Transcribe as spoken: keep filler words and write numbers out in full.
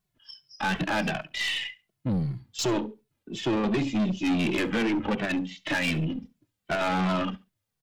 an adult. Mm. So, so this is a, a very important time. Uh,